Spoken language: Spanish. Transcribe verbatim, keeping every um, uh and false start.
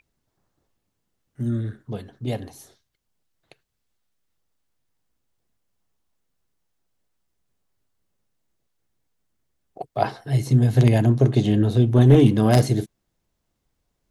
Mm, bueno, viernes. Ah, ahí sí me fregaron porque yo no soy bueno y no voy a decir